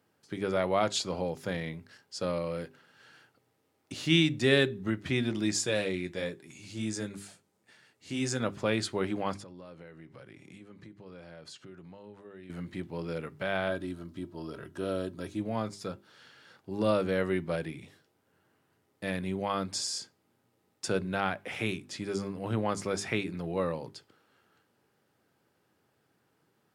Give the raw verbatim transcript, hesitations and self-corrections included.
because I watched the whole thing. So he did repeatedly say that he's in he's in a place where he wants to love everybody, even people that have screwed him over, even people that are bad, even people that are good. Like, he wants to love everybody, and he wants to not hate. He doesn't. He wants less hate in the world.